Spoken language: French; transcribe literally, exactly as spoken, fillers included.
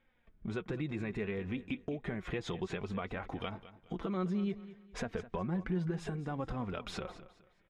Vous obtenez des intérêts élevés et aucun frais sur vos services bancaires courants. Autrement dit, ça fait pas mal plus de scènes dans votre enveloppe, ça.